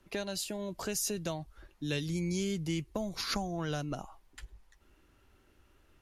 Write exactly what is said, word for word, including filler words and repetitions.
Incarnation précédant la lignée des Panchen Lama.